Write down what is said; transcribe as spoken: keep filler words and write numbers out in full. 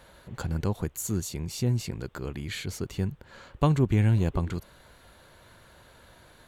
可能都会自行先行的隔离十四天，帮助别人也帮助